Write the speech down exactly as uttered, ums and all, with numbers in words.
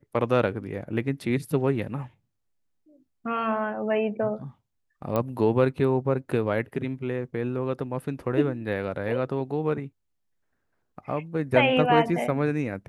पर्दा रख दिया है, लेकिन चीज़ तो वही है ना। हाँ वही तो। हाँ। अब आप गोबर के ऊपर वाइट क्रीम प्ले फेल होगा तो मफिन थोड़े बन जाएगा, रहेगा तो वो गोबर ही। अब सही जनता को ये बात चीज़ है। समझ नहीं